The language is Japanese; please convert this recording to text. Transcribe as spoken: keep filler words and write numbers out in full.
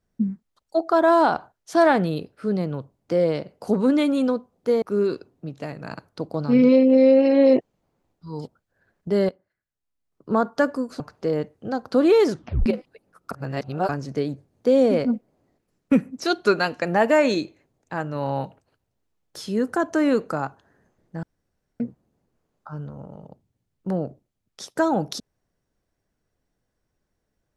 うん。ここからさらに船乗って小舟に乗っていくみたいなとこなんです。へえ。そうで、全くなくて、なんかとりあえずポケット行くかな今感じで行って、うん。ちょっとなんか長い、あの、休暇というか、なあの、もう期間を